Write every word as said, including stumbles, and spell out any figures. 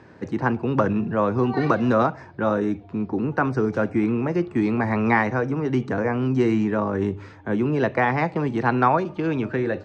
Chị Thanh cũng bệnh, rồi Hương cũng bệnh nữa, rồi cũng tâm sự trò chuyện mấy cái chuyện mà hàng ngày thôi, giống như đi chợ ăn gì, rồi, rồi giống như là ca hát giống như chị Thanh nói, chứ nhiều khi là